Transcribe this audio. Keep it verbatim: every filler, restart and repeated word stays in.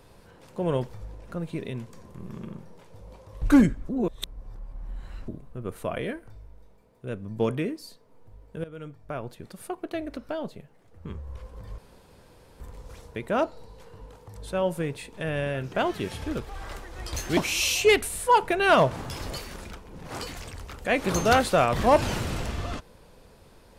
Kom maar op. Kan ik hierin? Hmm. Q! Oeh. Oeh, we hebben fire. We hebben bodies. En we hebben een pijltje. What the fuck betekent een pijltje? Hm. Pick up. Salvage. En pijltjes, tuurlijk. Oh shit, fucking hell. Kijk eens wat daar staat. Hop.